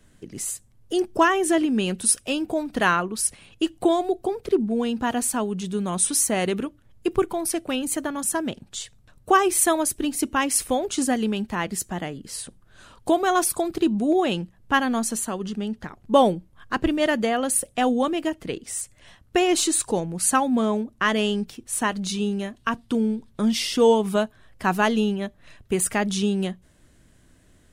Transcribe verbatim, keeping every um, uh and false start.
eles. Em quais alimentos encontrá-los e como contribuem para a saúde do nosso cérebro e, por consequência, da nossa mente. Quais são as principais fontes alimentares para isso? Como elas contribuem para a nossa saúde mental? Bom, a primeira delas é o ômega três. Peixes como salmão, arenque, sardinha, atum, anchova, cavalinha, pescadinha.